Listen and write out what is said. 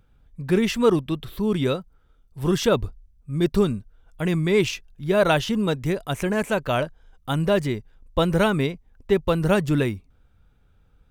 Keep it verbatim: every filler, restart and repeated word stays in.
ग्रीष्म ऋतूत सूर्य वृषभ, मिथुन आणि मेष या राशींमध्ये असण्याचा काळ अंदाजे पंधरा मे ते पंधरा जुलै.